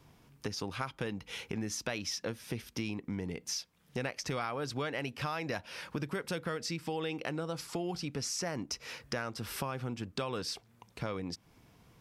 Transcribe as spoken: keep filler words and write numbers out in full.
This all happened in the space of fifteen minutes. The next two hours weren't any kinder, with the cryptocurrency falling another forty percent, down to five hundred dollars. Cohen's